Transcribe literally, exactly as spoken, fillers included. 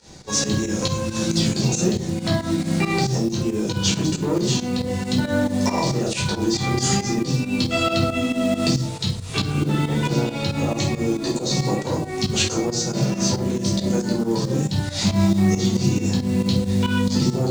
Conseiller euh, tu veux danser? Elle me dit euh, je fais du brunch. Oh merde, je suis tombé sur une frisée. Alors je me déconcentre un peu. Je commence à assembler ce qui va de mauvais. Et j'ai dit,